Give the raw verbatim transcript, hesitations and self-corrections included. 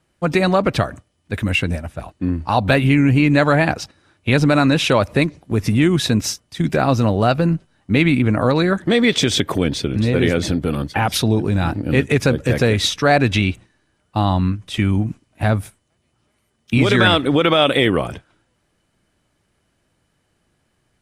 with Dan Le Batard, the commissioner of the N F L. Mm. I'll bet you he never has. He hasn't been on this show, I think, with you since two thousand eleven, maybe even earlier. Maybe it's just a coincidence it that he hasn't been on. Absolutely not. It, it's a it's a strategy um, to have easier. What about what about A-Rod?